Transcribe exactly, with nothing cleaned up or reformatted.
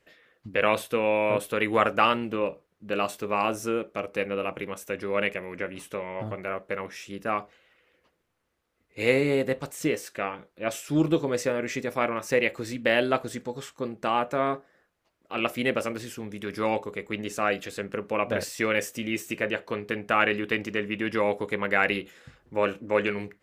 Però sto, sto riguardando The Last of Us partendo dalla prima stagione che avevo già visto Ah. quando era appena uscita. Ed è pazzesca. È assurdo come siano riusciti a fare una serie così bella, così poco scontata, alla fine basandosi su un videogioco, che quindi sai, c'è sempre un po' la Beh, pressione stilistica di accontentare gli utenti del videogioco che magari vol- vogliono un